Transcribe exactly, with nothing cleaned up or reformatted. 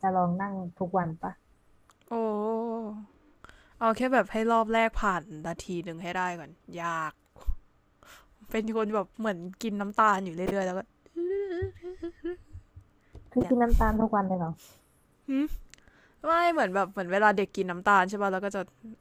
จะลองนั่งทุกวันปะโอ้เอาแค่แบบให้รอบแรกผ่านนาทีหนึ่งให้ได้ก่อนยากเป็นคนแบบเหมือนกินน้ำตาลอยู่เรื่อยๆแล้วก็คือกินน้ำตาลทุกวันเลยเหรอหืมไม่เหมือนแบบเหมือนเวลาเด็กกินน้ำตาลใช่ป่ะแล้วก็จะ